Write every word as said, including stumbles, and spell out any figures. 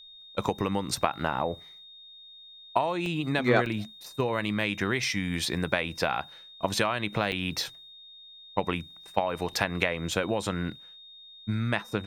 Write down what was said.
a couple of months back now, I never yeah. really saw any major issues in the beta. Obviously, I only played probably five or ten games, so it wasn't massive,